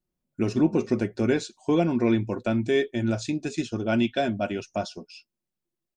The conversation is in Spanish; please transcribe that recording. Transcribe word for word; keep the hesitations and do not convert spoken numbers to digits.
Los grupos protectores juegan un rol importante en la síntesis orgánica en varios pasos.